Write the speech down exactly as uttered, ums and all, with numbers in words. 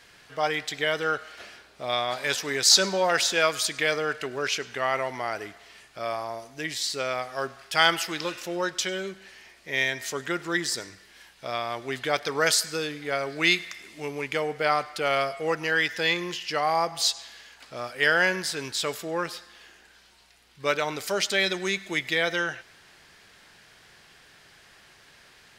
Everybody together uh, as we assemble ourselves together to worship God Almighty. Uh, these uh, are times we look forward to, and for good reason. Uh, we've got the rest of the uh, week when we go about uh, ordinary things, jobs, uh, errands, and so forth. But on the first day of the week, we gather